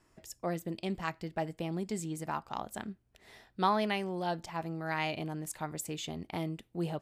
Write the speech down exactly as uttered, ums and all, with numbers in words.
or has been impacted by the family disease of alcoholism. Molly and I loved having Mariah in on this conversation, and we hope